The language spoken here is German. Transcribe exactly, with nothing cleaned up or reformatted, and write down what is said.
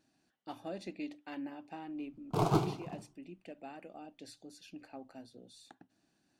Auch heute gilt Anapa neben Sotschi als beliebter Badeort des russischen Kaukasus.